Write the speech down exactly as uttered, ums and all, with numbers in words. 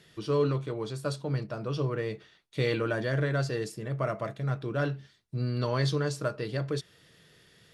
Incluso lo que vos estás comentando sobre que el Olaya Herrera se destine para Parque Natural, no es una estrategia pues